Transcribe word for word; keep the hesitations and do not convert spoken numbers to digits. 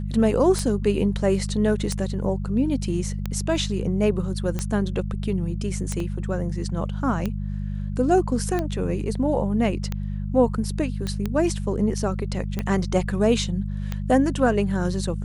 It may also be in place to notice that in all communities, especially in neighbourhoods where the standard of pecuniary decency for dwellings is not high, the local sanctuary is more ornate, more conspicuously wasteful in its architecture and decoration than the dwelling houses of